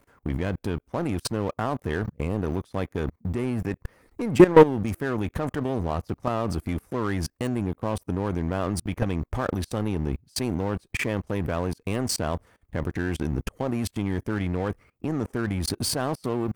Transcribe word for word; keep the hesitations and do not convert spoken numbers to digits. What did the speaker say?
We've got uh, plenty of snow out there, and it looks like a day that in general will be fairly comfortable. Lots of clouds, a few flurries ending across the northern mountains, becoming partly sunny in the Saint Lawrence, Champlain valleys, and south. Temperatures in the twenties to near thirty north, in the thirties south, so